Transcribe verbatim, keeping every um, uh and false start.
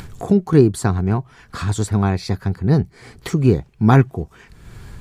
콩쿠르에 입상하며 가수 생활을 시작한 그는 특유의 맑고